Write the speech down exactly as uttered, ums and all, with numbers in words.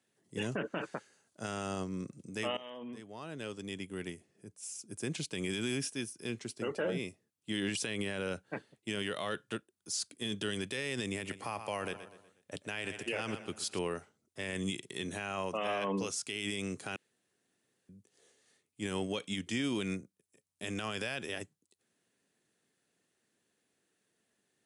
You know, um, they um, they want to know the nitty gritty. It's it's interesting. At least it's interesting okay. to me. You're saying you had a, you know, your art during the day, and then you had your pop art at, at night at the yeah. comic book store, and and how that um, plus skating kind of, you know, what you do, and and not only that, I.